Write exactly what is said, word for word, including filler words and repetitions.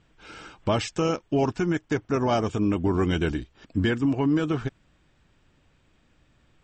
Başta orta mektepler barasında gurrun edeli. Berdimuhamedov